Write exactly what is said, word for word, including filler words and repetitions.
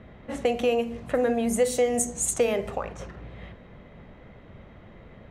Thinking from a musician's standpoint.